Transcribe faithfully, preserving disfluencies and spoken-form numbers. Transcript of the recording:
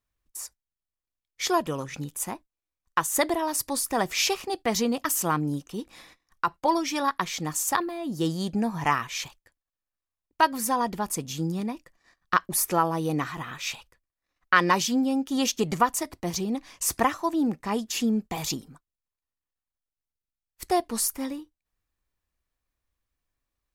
Šla do ložnice a sebrala z postele všechny peřiny a slamníky a položila až na samé její dno hrášek. Pak vzala dvacet žíněnek a ustlala je na hrášek. A na žíněnky ještě dvacet peřin s prachovým kajčím peřím. V té posteli